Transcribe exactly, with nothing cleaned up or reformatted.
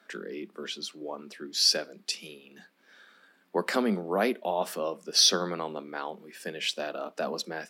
chapter eight, verses one through seventeen. We're coming right off of the Sermon on the Mount. We finished that up. That was Matthew